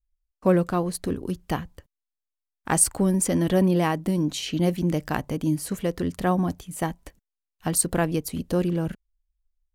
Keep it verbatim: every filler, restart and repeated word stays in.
Holocaustul uitat, ascuns în rănile adânci și nevindecate din sufletul traumatizat al supraviețuitorilor